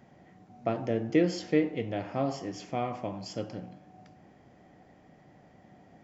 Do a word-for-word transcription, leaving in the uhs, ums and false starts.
but the deal's fate in the House is far from certain